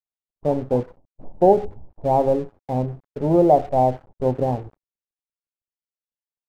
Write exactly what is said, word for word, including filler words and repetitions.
from the sports, travel, and rural affairs programs.